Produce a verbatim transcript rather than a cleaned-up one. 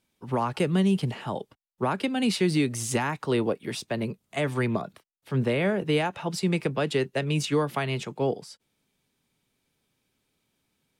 Rocket Money can help. Rocket Money shows you exactly what you're spending every month. From there, the app helps you make a budget that meets your financial goals.